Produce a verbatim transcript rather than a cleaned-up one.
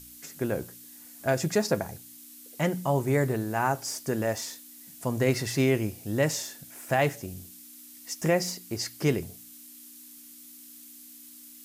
Hartstikke leuk. Uh, succes daarbij. En alweer de laatste les van deze serie, les vijftien. Stress is killing.